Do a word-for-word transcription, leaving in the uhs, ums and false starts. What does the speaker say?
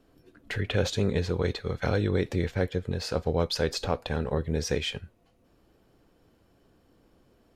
Tree testing is a way to evaluate the effectiveness of a website's top-down organization.